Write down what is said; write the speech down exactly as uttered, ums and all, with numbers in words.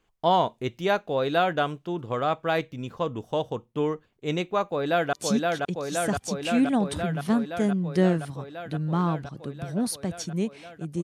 অঁ এতিয়া কয়লাৰ দামটো ধৰা প্ৰায় তিনিশ দুশ সত্তৰ এনেকুৱা কয়লাৰ দাম কয়লাৰ দাম কয়লাৰ দাম কয়লাৰ দাম কয়লাৰ দাম কয়লাৰ দাম de marbre, de bronze patiné et des